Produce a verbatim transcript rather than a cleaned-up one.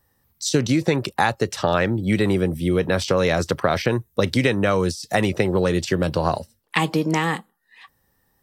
So do you think at the time you didn't even view it necessarily as depression? Like you didn't know it was anything related to your mental health? I did not.